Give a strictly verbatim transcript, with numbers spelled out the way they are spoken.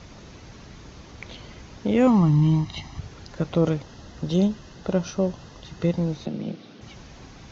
Я в моменте, который день прошел, теперь не заметить.